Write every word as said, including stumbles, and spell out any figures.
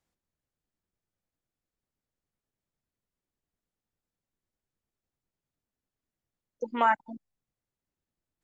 Tomara.